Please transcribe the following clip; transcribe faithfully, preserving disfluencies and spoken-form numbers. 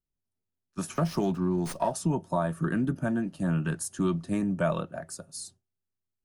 The threshold rules also apply for independent candidates to obtain ballot access.